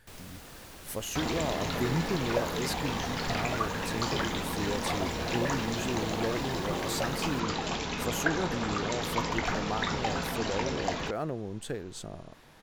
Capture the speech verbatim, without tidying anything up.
De forsøger at vente med at adskille de par, hvor de tænker, at det fører til åbenlyse ulovligheder, og samtidig forsøger de over for departementet at få lov at gøre nogle undtagelser